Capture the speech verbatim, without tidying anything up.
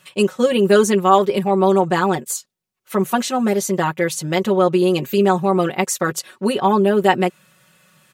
including those involved in hormonal balance. From functional medicine doctors to mental well-being and female hormone experts, we all know that med-